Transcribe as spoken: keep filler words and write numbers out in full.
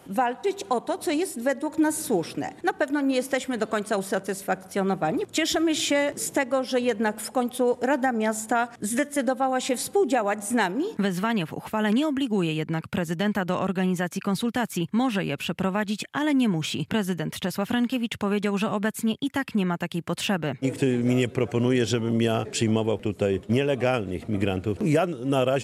walczyć o to, co jest według nas słuszne. Na pewno nie jesteśmy do końca usatysfakcjonowani. Cieszymy się z tego, że jednak w końcu Rada Miasta zdecydowała się współdziałać z nami. Wezwanie w uchwale nie obliguje jednak prezydenta do organizacji konsultacji. Może je przeprowadzić, ale nie musi. Prezydent Czesław Rękiewicz powiedział, że obecnie i tak nie ma takiej potrzeby. Nikt mi nie proponuje, żebym ja przyjmował tutaj nielegalnych migrantów. Ja na razie